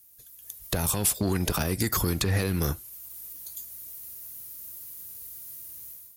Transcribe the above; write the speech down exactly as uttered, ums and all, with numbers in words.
Darauf ruhen drei gekrönte Helme.